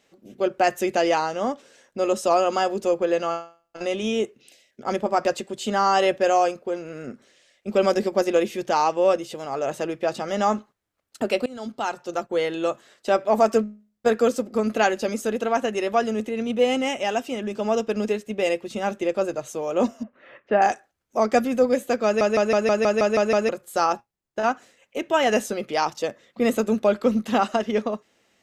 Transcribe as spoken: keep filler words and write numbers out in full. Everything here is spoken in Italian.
quel pezzo italiano, non lo so, non ho mai avuto quelle nonne lì. A mio papà piace cucinare, però in quel, in quel modo che io quasi lo rifiutavo, dicevo no, allora se a lui piace a me no. Ok, quindi non parto da quello, cioè ho fatto il percorso contrario, cioè mi sono ritrovata a dire voglio nutrirmi bene e alla fine l'unico modo per nutrirti bene è cucinarti le cose da solo. Cioè ho capito questa cosa, cose, cose, cose, cose, cose, cose forzata e poi adesso mi piace, quindi è stato un po' il contrario.